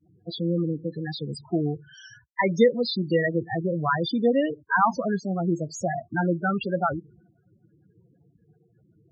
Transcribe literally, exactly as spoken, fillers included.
Christian women and thinking that shit was cool. I get what she did. I get, I get why she did it. I also understand why he's upset. Now the dumb shit about